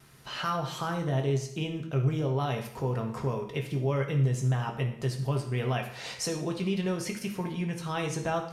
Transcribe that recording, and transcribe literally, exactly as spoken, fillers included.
how high that is in a real life, quote unquote, if you were in this map and this was real life. So what you need to know is sixty-four units high is about